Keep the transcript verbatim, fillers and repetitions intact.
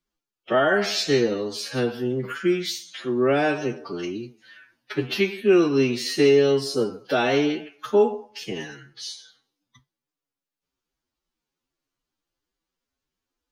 Bar sales have increased dramatically, particularly sales of Diet Coke cans.